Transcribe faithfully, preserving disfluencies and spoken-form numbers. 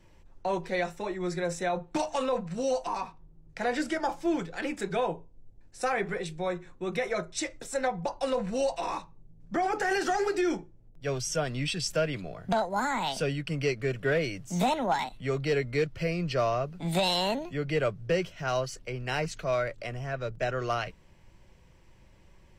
Okay, I thought you was gonna say a bottle of water. Can I just get my food? I need to go. Sorry, British boy. We'll get your chips and a bottle of water. Bro, what the hell is wrong with you? Yo, son, you should study more. But why? So you can get good grades. Then what? You'll get a good paying job. Then? You'll get a big house, a nice car, and have a better life.